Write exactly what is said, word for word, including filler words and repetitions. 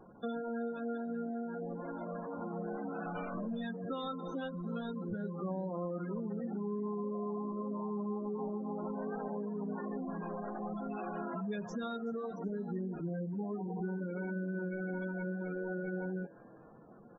یکان شرمندگاری یک چند روز دیگه مونده